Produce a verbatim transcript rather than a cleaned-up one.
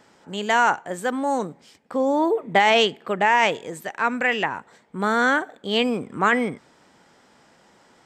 Nila is the moon. Kudai, Kudai is the umbrella. Ma, in, man.